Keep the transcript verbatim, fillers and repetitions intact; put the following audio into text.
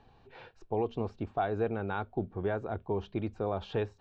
spoločnosti Pfizer na nákup viac ako štyri celé šesť